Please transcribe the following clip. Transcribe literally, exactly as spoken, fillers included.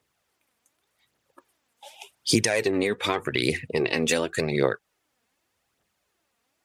He died in near poverty in Angelica, New York.